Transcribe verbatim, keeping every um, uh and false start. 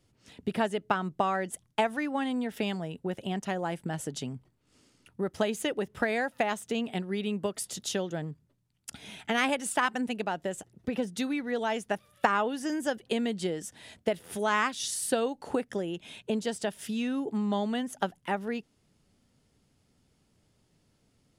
because it bombards everyone in your family with anti-life messaging. Replace it with prayer, fasting, and reading books to children. And I had to stop and think about this, because do we realize the thousands of images that flash so quickly in just a few moments of every